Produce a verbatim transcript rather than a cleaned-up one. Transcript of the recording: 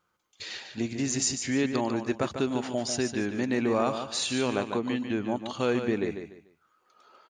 L'église est située dans le département français de Maine-et-Loire, sur la commune de Montreuil-Bellay.